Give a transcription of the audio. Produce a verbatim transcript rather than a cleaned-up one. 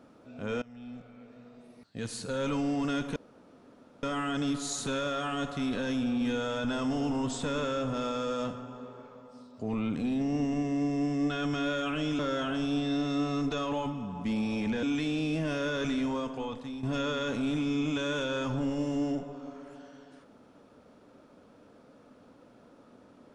آمين. يسألونك عن الساعة أيان مرساها قل إنما علمها عند ربي لا يجليها لوقتها إلا هو